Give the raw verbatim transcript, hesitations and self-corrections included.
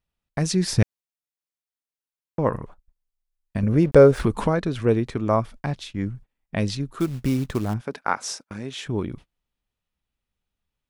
As you said, quarrel, and we both were quite as ready to laugh at you as you could be to laugh at us, I assure you.